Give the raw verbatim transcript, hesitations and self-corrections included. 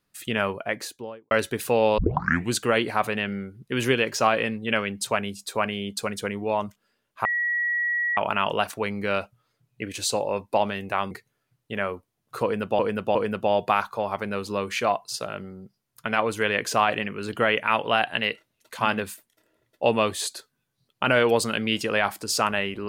you know, exploit. Whereas before, it was great having him. It was really exciting, you know, in twenty twenty, twenty twenty-one, out and out left winger. He was just sort of bombing down, you know, cutting the ball in the ball in the ball back or having those low shots. Um, and that was really exciting. It was a great outlet, and it kind of almost, I know it wasn't immediately after Sané